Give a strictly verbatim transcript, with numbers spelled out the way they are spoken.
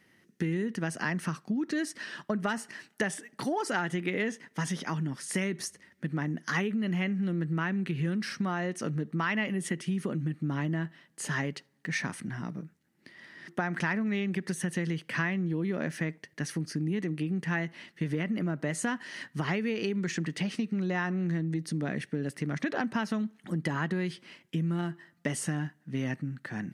Bild, was einfach gut ist und was das Großartige ist, was ich auch noch selbst mit meinen eigenen Händen und mit meinem Gehirnschmalz und mit meiner Initiative und mit meiner Zeit geschaffen habe. Beim Kleidungnähen gibt es tatsächlich keinen Jojo-Effekt. Das funktioniert. Im Gegenteil, wir werden immer besser, weil wir eben bestimmte Techniken lernen können, wie zum Beispiel das Thema Schnittanpassung und dadurch immer besser werden können.